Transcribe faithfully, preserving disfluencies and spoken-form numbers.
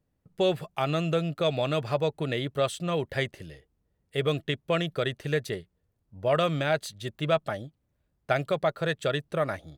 Pope ଆନନ୍ଦଙ୍କ ମନୋଭାବକୁ ନେଇ ପ୍ରଶ୍ନ ଉଠାଇଥିଲେ ଏବଂ ଟିପ୍ପଣୀ କରିଥିଲେ ଯେ ବଡ଼ ମ୍ୟାଚ୍ ଜିତିବା ପାଇଁ ତାଙ୍କ ପାଖରେ ଚରିତ୍ର ନାହିଁ ।